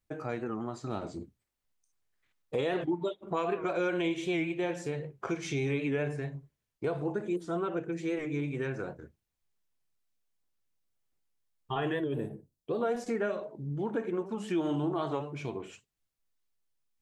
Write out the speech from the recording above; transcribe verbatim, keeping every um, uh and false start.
kaydırılması lazım. Eğer burada fabrika örneği şeye giderse, Kırşehir'e giderse, ya buradaki insanlar da Kırşehir'e geri gider zaten. Aynen öyle. Dolayısıyla buradaki nüfus yoğunluğunu azaltmış olursun.